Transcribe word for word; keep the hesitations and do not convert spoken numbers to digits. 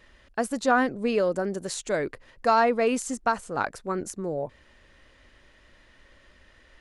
As the giant reeled under the stroke, Guy raised his battle-axe once more.